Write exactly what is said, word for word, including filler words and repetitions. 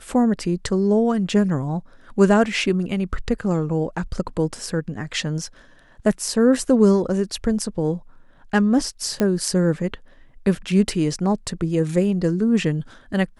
conformity to law in general, without assuming any particular law applicable to certain actions, that serves the will as its principle, and must so serve it, if duty is not to be a vain delusion and a